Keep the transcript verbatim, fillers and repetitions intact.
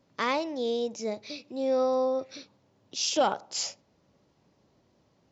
I need new shorts.